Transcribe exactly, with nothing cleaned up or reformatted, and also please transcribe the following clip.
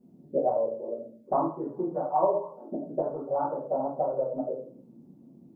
herausholen. Kampf ist sicher auch ein Resultat der Tatsache, dass man das